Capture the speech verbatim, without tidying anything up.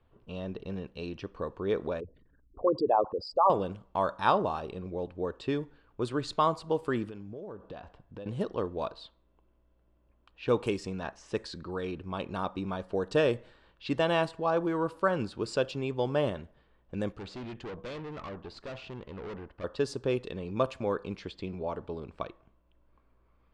and in an age-appropriate way, pointed out that Stalin, our ally in World War Two, was responsible for even more death than Hitler was. Showcasing that sixth grade might not be my forte, she then asked why we were friends with such an evil man, and then proceeded to abandon our discussion in order to participate in a much more interesting water balloon fight.